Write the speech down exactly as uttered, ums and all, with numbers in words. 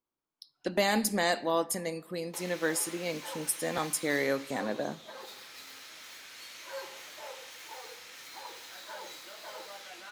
The band met while attending Queen's University in Kingston, Ontario, Canada.